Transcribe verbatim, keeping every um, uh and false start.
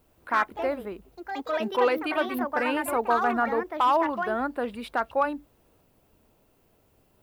Cap T V. Em coletiva de imprensa, o governador Paulo Dantas destacou a